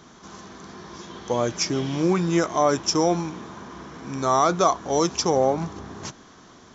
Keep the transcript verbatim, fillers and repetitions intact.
почему ни о чем надо о чем